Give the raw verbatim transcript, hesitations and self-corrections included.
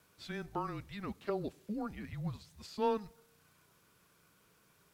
San Bernardino, California. He was the son